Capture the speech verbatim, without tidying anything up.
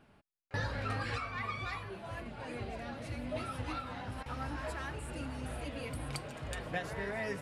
Best there is.